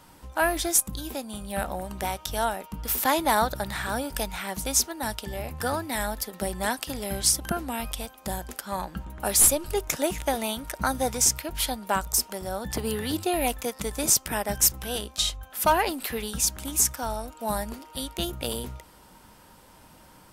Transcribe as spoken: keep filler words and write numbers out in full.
or just even in your own backyard. To find out on how you can have this monocular, go now to binocular supermarket dot com or simply click the link on the description box below to be redirected to this product's page. For inquiries, please call one eight eight eight